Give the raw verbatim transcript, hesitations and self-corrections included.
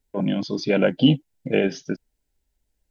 reunión social aquí. Este,